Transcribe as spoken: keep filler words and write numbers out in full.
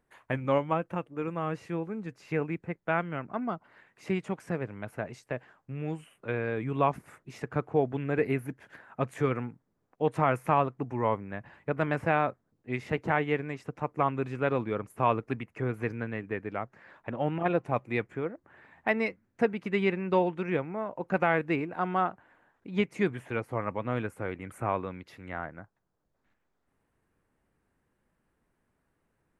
Hani normal tatların aşığı olunca çiğalıyı pek beğenmiyorum ama şeyi çok severim mesela işte muz, e, yulaf, işte kakao bunları ezip atıyorum o tarz sağlıklı brownie ya da mesela e, şeker yerine işte tatlandırıcılar alıyorum sağlıklı bitki özlerinden elde edilen. Hani onlarla tatlı yapıyorum. Hani tabii ki de yerini dolduruyor mu? O kadar değil ama yetiyor bir süre sonra bana öyle söyleyeyim sağlığım için yani.